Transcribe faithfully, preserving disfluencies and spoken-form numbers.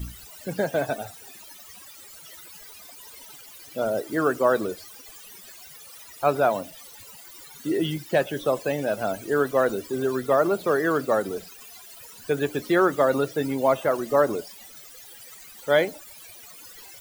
uh, irregardless. How's that one? You, you catch yourself saying that, huh? Irregardless. Is it regardless or irregardless? Because if it's irregardless, then you wash out regardless. Right?